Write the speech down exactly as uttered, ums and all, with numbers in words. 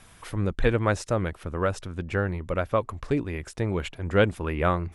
from the pit of my stomach for the rest of the journey, but I felt completely extinguished and dreadfully young.